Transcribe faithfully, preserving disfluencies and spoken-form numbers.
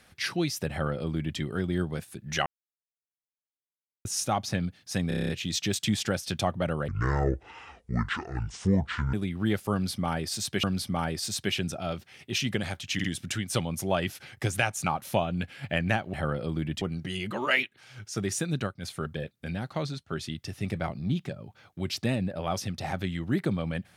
choice that Hera alluded to earlier with John stops him, saying that she's just too stressed to talk about it right now, which unfortunately reaffirms my suspicions, my suspicions of, is she going to have to choose between someone's life? Because that's not fun. And that Hera alluded to wouldn't be great. So they sit in the darkness for a bit, and that causes Percy to think about Nico, which then allows him to have a eureka moment